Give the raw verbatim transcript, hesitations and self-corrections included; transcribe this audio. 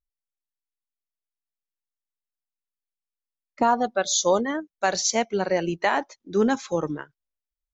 Cada persona percep la realitat d'una forma.